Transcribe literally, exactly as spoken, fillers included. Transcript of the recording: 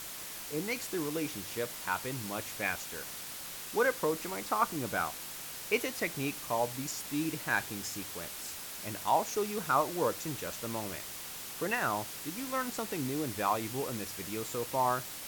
It makes the relationship happen much faster. What approach am I talking about? It's a technique called the speed hacking sequence, and I'll show you how it works in just a moment. For now, did you learn something new and valuable in this video so far?